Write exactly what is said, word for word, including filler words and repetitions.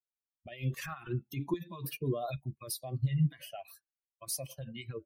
Mae ein carn digwydd bod rhywle o gwmpas fan hyn bellach, os all hynny helpu.